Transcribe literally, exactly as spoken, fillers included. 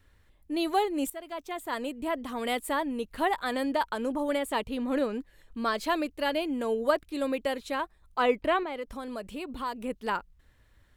निव्वळ निसर्गाच्या सानिध्यात धावण्याचा निखळ आनंद अनुभवण्यासाठी म्हणून माझ्या मित्राने नव्वद किलोमीटरच्या अल्ट्रा मॅरेथॉनमध्ये भाग घेतला.